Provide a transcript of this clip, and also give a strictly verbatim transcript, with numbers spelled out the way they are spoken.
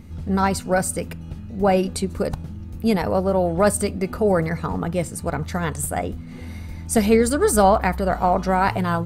nice rustic way to put, you know, a little rustic decor in your home, I guess is what I'm trying to say. So here's the result after they're all dry, and I